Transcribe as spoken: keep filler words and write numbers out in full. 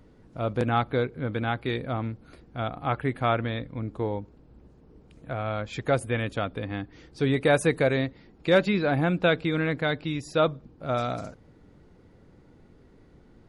बनाकर बना के हम आखिरकार में उनको शिकस्त देने चाहते हैं। सो ये कैसे करें? क्या चीज़ अहम था कि उन्होंने कहा कि सब